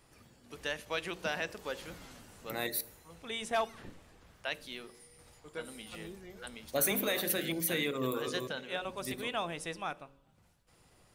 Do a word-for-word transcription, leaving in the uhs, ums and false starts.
O T F pode ultar reto bot, viu? Bora. Nice. Please help. Tá aqui, o tá no mid. Tá, mid. Tá sem flash essa Jinx aí, o... Eu não consigo ir não, rei, vocês matam.